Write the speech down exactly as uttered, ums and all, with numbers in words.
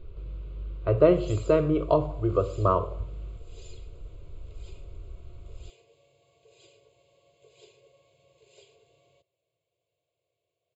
And then she sent me off with a smile.